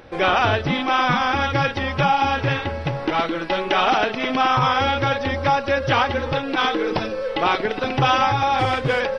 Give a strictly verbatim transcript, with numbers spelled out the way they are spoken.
ગંગાજીમાં ગજ ગાજ ગાગડતંગ ગાજીમાં ગજ ગાજ ચાગડતંગ નાગડતંગ બાગડતંગ બાગ